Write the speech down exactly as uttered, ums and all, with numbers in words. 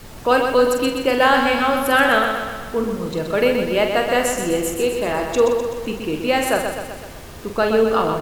Call अचकीत केला हें हांव जाणां, पूण म्हजे कडेन येता त्या सी एस के खेळाच्यो तिकेटी आसात. तुका येवंक आवडटा?